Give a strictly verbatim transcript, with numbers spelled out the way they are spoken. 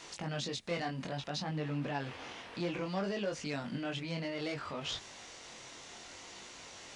Hasta nos esperan traspasando el umbral, y el rumor del ocio nos viene de lejos.